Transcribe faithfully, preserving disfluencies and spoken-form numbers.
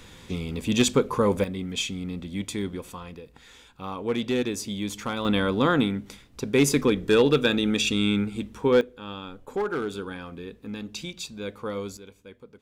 If you just put Crow vending machine into YouTube, you'll find it. Uh, what he did is he used trial and error learning to basically build a vending machine. He'd put uh, quarters around it and then teach the crows that if they put the